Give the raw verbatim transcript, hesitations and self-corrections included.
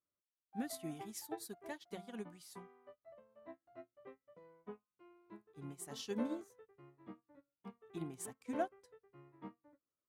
Monsieur Hérisson se cache derrière le buisson. Il met sa chemise, il met sa culotte,